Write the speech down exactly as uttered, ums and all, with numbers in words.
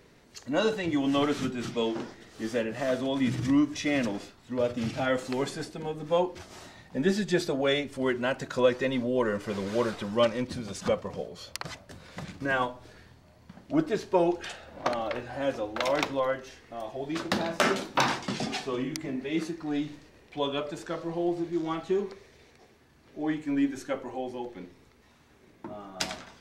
Another thing you will notice with this boat is that it has all these groove channels throughout the entire floor system of the boat. And this is just a way for it not to collect any water and for the water to run into the scupper holes. Now, with this boat, uh, it has a large, large uh, holding capacity. So you can basically plug up the scupper holes if you want to, or you can leave the scupper holes open. Uh,